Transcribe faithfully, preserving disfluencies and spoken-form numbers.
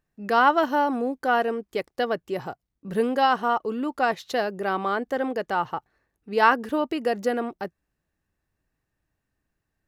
गावः मूकारं त्यक्तवत्यः, भृङ्गाः उल्लूकाश्च ग्रामान्तरं गताः, व्याघ्रोपि गर्जनम् अ